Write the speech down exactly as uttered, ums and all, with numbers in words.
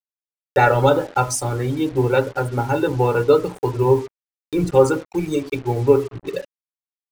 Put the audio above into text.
درآمد افسانه‌ای دولت از محل واردات خودرو این تازه پولیه که گمرک می‌گیره.